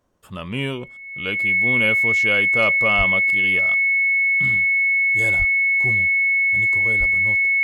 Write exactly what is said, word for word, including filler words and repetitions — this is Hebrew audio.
נמיר לכיוון איפה שהייתה פעם הקריה. יאללה, קומו, אני קורא לבנות